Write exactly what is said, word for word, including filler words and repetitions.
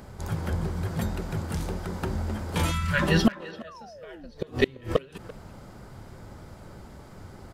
Mas mesmo, mesmo essas cartas que eu tenho, por exemplo,